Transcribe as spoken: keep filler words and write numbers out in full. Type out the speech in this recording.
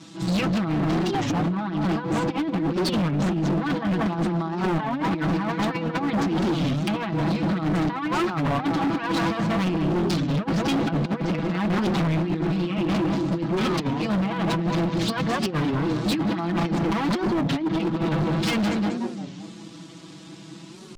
You can peace of mind without standard G M C's one hundred thousand mile five-year powertrain warranty, and Yukon five-hour frontal crash test rating, boasting a Vortec vibratory rear V eight with active fuel management and flex stereo. Yukon is agile and capable.